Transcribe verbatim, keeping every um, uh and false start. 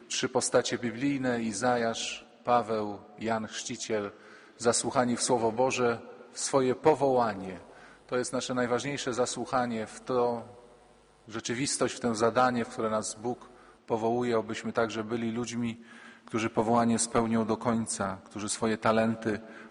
Trzy postacie biblijne, Izajasz, Paweł, Jan Chrzciciel, zasłuchani w Słowo Boże, w swoje powołanie. To jest nasze najważniejsze zasłuchanie w to rzeczywistość, w tę zadanie, w które nas Bóg powołuje, abyśmy także byli ludźmi, którzy powołanie spełnią do końca, którzy swoje talenty